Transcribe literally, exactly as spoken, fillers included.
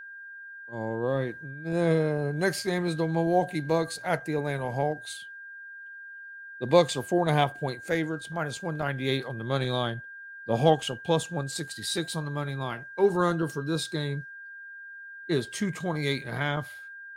All right. Uh, next game is the Milwaukee Bucks at the Atlanta Hawks. The Bucks are four and a half point favorites, minus one ninety-eight on the money line. The Hawks are plus one sixty-six on the money line. Over under for this game is two twenty-eight and a half.